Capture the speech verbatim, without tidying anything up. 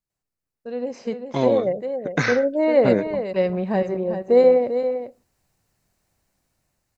それで知って、はい。それで、はい。本編見始めて、